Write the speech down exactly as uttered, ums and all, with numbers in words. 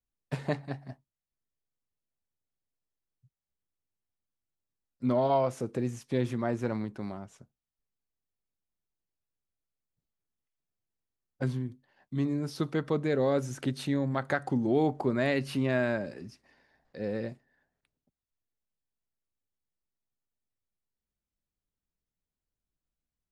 Nossa, Três Espiãs Demais era muito massa. As me- meninas super poderosas que tinham um macaco louco, né? Tinha. É,